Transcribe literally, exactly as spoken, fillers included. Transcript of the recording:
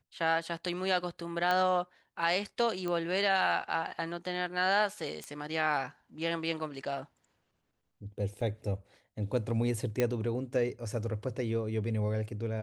Ya, ya estoy muy acostumbrado a esto y volver a, a- a no tener nada se, se me haría bien, bien complicado. Perfecto. Encuentro muy asertiva tu pregunta, y- o sea, tu respuesta, y yo, yo opino igual que tú